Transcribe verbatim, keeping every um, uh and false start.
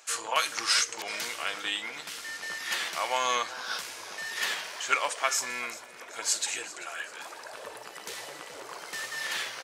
Freudensprung einlegen. Aber schön aufpassen, konzentriert bleiben.